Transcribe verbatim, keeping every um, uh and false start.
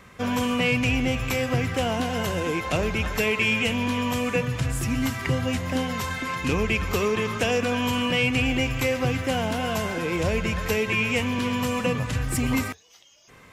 உன்னை நினைக்க வைத்தாய், அடிக்கடி என்னுடன் சிலிர்க்க வைத்தாய். நொடிக்கொரு தரம் உன்னை நினைக்க வைத்தாய், அடிக்கடி என்னுடன் சிலிர்க்க